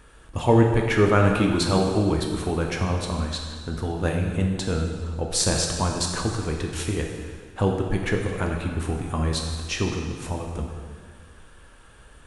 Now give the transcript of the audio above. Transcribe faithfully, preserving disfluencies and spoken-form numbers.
The horrid picture of anarchy was held always before their child's eyes, until they, in turn, obsessed by this cultivated fear, held the picture of anarchy before the eyes of the children that followed them.